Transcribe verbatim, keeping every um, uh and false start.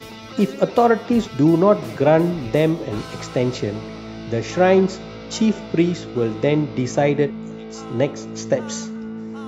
If authorities do not grant them an extension, the shrine's chief priest will then decide its next steps.